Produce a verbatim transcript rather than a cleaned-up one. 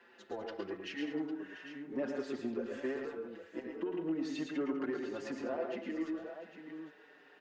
transporte coletivo, nesta segunda-feira, em todo o município de Ouro Preto, na cidade e nos